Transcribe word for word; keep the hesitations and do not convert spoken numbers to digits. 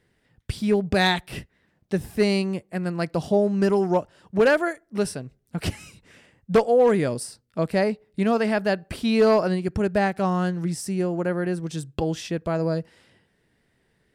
peel back the thing, and then like the whole middle row, whatever. Listen, okay, the Oreos, okay, you know they have that peel, and then you can put it back on, reseal, whatever it is, which is bullshit, by the way.